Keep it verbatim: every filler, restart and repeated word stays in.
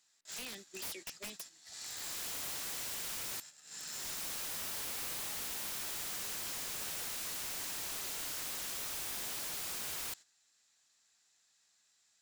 and research granting.